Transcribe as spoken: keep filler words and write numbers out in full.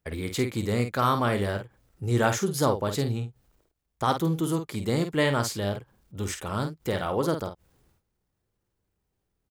गाडयेचें कितेंय काम आयल्यार निराशूच जावपाचें न्ही. तातूंत तुजो कितेंय प्लॅन आसल्यार दुश्काळांत तेरावो जाता.